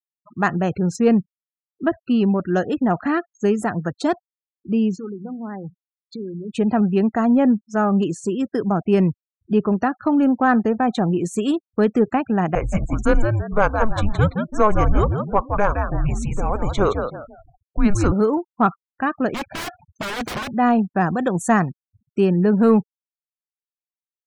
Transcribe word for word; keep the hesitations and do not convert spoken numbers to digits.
bạn bè thường xuyên, bất kỳ một lợi ích nào khác dưới dạng vật chất, đi du lịch nước ngoài, trừ những chuyến thăm viếng cá nhân do nghị sĩ tự bỏ tiền, đi công tác không liên quan tới vai trò nghị sĩ với tư cách là đại diện của dân và không chính thức do nhà nước hoặc đảng của nghị sĩ đó tài trợ. Quyền sở hữu hoặc các lợi ích khác, đất đai và bất động sản, tiền lương hưu.